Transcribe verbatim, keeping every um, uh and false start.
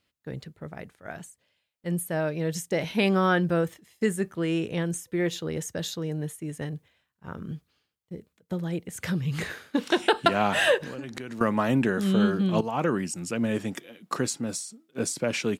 going to provide for us. And so, you know, just to hang on both physically and spiritually, especially in this season, um, the, the light is coming. Yeah, what a good reminder for mm-hmm. a lot of reasons. I mean, I think Christmas especially